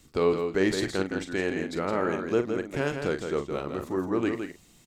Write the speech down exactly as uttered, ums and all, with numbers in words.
those basic understandings are and live in the context of them, if we're really